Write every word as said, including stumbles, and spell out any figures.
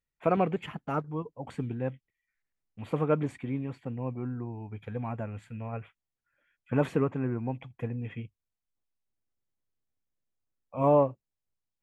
فانا ما رضيتش حتى اعاتبه، اقسم بالله. مصطفى جاب لي سكرين يا اسطى ان هو بيقول له بيكلمه عادي على اساس ان هو الف، في نفس الوقت اللي مامته بتكلمني فيه. اه